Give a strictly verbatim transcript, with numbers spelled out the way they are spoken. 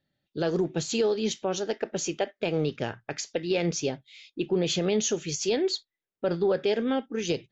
L'Agrupació disposa de capacitat tècnica, experiència i coneixements suficients per dur a terme el projecte.